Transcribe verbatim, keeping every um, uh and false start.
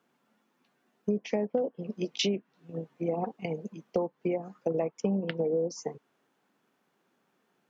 He traveled in Egypt, Nubia, and Ethiopia collecting minerals and